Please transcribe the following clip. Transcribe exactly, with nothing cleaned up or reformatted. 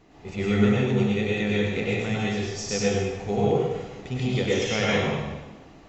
If you remember when you get there, the F major seven chord, pinky goes straight on.